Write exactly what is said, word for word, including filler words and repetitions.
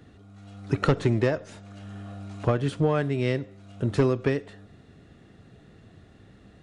the cutting depth by just winding in until a bit